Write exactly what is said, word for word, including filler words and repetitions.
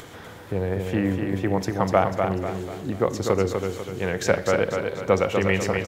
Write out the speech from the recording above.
You know, if you if you want to come back, then you, you've got to sort of you know accept that it does actually mean something.